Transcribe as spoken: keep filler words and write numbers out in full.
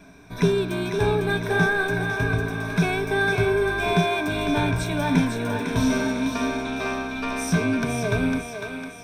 霧の中気だるげに街はねじ